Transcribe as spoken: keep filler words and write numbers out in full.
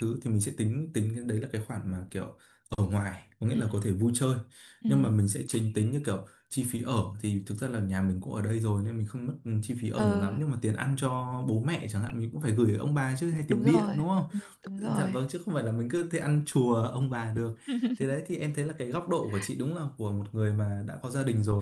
thứ thì mình sẽ tính tính cái đấy là cái khoản mà kiểu ở ngoài, có nghĩa là có thể vui chơi. Ừ. Nhưng mà mình sẽ chính tính như kiểu chi phí ở thì thực ra là nhà mình cũng ở đây rồi nên mình không mất ừ, chi phí ở nhiều lắm, Ờ, nhưng mà tiền ăn cho bố mẹ chẳng hạn mình cũng phải gửi ông bà chứ, hay đúng tiền điện rồi. đúng không? Ừ, đúng Dạ rồi. vâng, chứ không phải là mình cứ thế ăn chùa ông bà được. Thế đấy thì em thấy là cái góc độ của chị đúng là của một người mà đã có gia đình rồi.